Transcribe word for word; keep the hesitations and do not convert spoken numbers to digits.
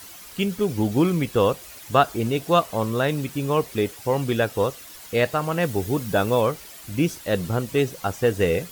কিন্তু গুগল মিটত বা এনেকুৱা অনলাইন মিটিঙৰ প্লেটফৰ্মবিলাকত এটা মানে বহুত ডাঙৰ ডিছএডভান্টেজ আছে যে